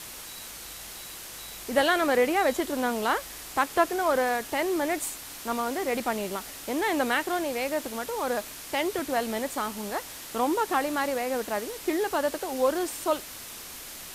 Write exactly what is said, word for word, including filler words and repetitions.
இதெல்லாம் நம்ம ரெடியாக வச்சுட்டு இருந்தாங்களா டக் டக்குன்னு ஒரு டென் மினிட்ஸ் நம்ம வந்து ரெடி பண்ணிடலாம். என்ன இந்த மேக்ரோனி வேகிறதுக்கு மட்டும் ஒரு டென் டு டுவெல் மினிட்ஸ் ஆகுங்க. ரொம்ப களி மாதிரி வேக விட்டுறாதீங்க. கிள்ளு பதத்துக்கு ஒரு சொல்